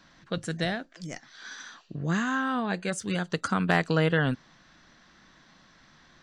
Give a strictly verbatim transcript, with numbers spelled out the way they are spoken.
Put to death? Yeah. Wow. I guess we have to come back later and